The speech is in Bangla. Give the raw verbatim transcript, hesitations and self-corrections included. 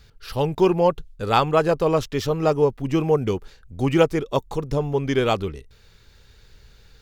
শঙ্করমঠ, রামরাজাতলা স্টেশন লাগোয়া পুজোর মণ্ডপ গুজরাতের অক্ষরধাম মন্দিরের আদলে